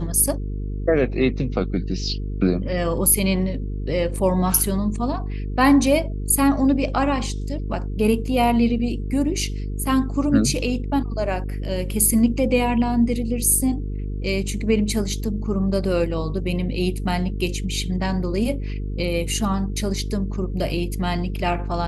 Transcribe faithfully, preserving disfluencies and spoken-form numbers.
mısın? Evet, eğitim fakültesiyim. E, o senin e, formasyonun falan. Bence sen onu bir araştır. Bak, gerekli yerleri bir görüş. Sen kurum Hı. içi eğitmen olarak e, kesinlikle değerlendirilirsin. E, çünkü benim çalıştığım kurumda da öyle oldu. Benim eğitmenlik geçmişimden dolayı e, şu an çalıştığım kurumda eğitmenlikler falan